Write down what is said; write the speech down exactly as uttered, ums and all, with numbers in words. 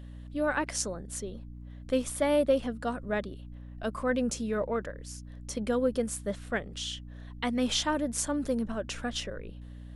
Your Excellency, they say they have got ready, according to your orders, to go against the French, and they shouted something about treachery.